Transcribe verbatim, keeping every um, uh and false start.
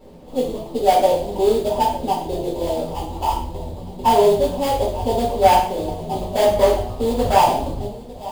together and glued the hex method together on top. I will just have a pivot reactor and thread both through the bottom.